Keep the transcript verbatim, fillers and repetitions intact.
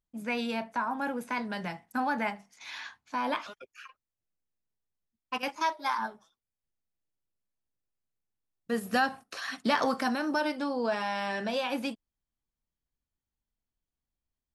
زي بتاع عمر وسلمى ده، هو ده. فلا، حاجات هبلة أوي. بالظبط. لا وكمان برضو آه، مي عز.